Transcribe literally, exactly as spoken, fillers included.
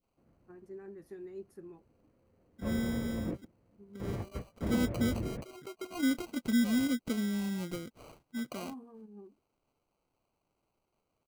感じなんですよね、いつも。うん、私は見たことないと思うので、なんか。